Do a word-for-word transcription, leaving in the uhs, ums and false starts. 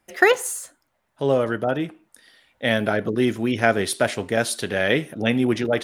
Chris. Hello, everybody. And I believe we have a special guest today. Lainey, would you like